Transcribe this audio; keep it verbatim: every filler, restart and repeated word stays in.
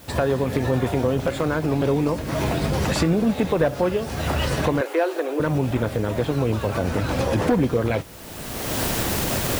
Estadio con cincuenta y cinco mil personas, número uno, sin ningún tipo de apoyo comercial de ninguna multinacional, que eso es muy importante. El público es la